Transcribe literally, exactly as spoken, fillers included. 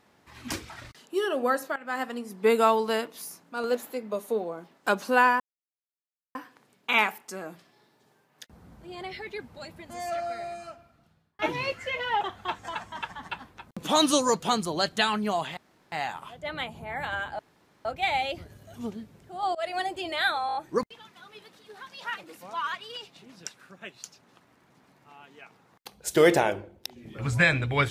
You know the worst part about having these big old lips? My lipstick before. Apply after. Leanne, I heard your boyfriend's a stripper. I hate you! Rapunzel, Rapunzel, let down your hair. Let down my hair? Uh, okay. Cool, what do you want to do now? You don't know me, but can you help me hide this body? Jesus Christ. Uh, yeah. Story time. It was then the boys